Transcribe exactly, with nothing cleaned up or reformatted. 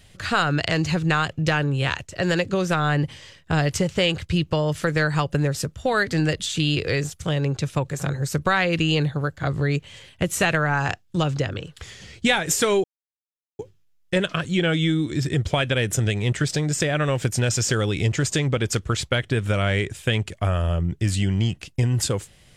come and have not done yet. And then it goes on uh, to thank people for their help and their support, and that she is planning to focus on her sobriety and her recovery, et cetera. Love, Demi. Yeah. So, and uh, you know, you implied that I had something interesting to say. I don't know if it's necessarily interesting, but it's a perspective that I think um, is unique in so